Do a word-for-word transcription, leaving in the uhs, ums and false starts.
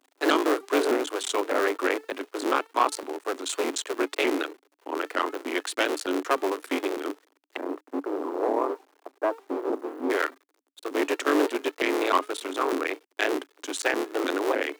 The number of prisoners was so very great that it was not possible for the slaves to retain them, on account of the expense and trouble of feeding them, and keeping the war at that season of the year. So they determined to detain the officers only, and to send the men away.